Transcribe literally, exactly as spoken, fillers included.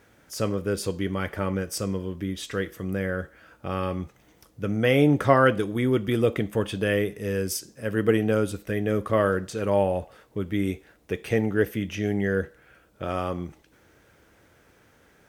Some of this will be my comments. Some of it will be straight from there. Um, the main card that we would be looking for today is, everybody knows if they know cards at all, would be the Ken Griffey Junior Um,